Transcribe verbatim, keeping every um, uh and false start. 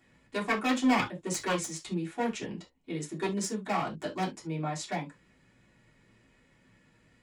Therefore grudge not if this grace is to me fortuned. It is the goodness of God that lent to me my strength.